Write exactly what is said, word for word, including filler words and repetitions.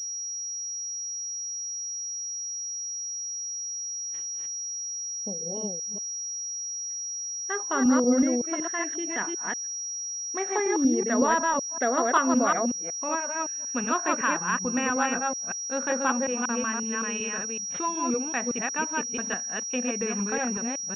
โหถ้าความรู้นี่ค่อนข้างที่จะไม่ค่อยมีแต่ว่าแต่ว่าฟังบ่อยเพราะว่าเหมือนก็เคยถามคุณแม่ว่าแบบเออเคยฟังเพลงประมาณนี้ไหมช่วงยุคแปดสิบเก้าสิบมันจะเพลงไทยเดิมก็ยังจะ